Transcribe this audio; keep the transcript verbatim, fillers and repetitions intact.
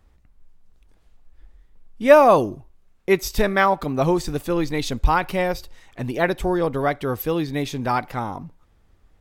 Yo, it's Tim Malcolm, the host of the Phillies Nation podcast and the editorial director of Phillies Nation dot com.